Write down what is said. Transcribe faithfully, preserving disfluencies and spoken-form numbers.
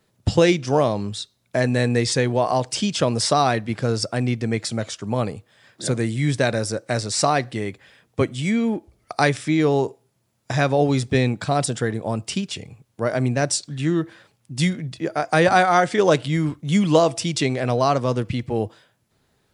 play drums, and then they say, well, I'll teach on the side because I need to make some extra money. Yeah. So they use that as a as a side gig. But you, I feel, have always been concentrating on teaching, right? I mean, that's you. Do you, I, I I feel like you you love teaching, and a lot of other people